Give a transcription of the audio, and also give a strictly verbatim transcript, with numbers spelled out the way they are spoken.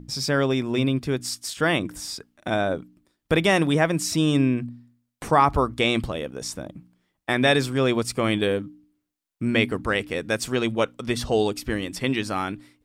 necessarily leaning to its strengths. Uh, but again, we haven't seen proper gameplay of this thing. And that is really what's going to make or break it. That's really what this whole experience hinges on,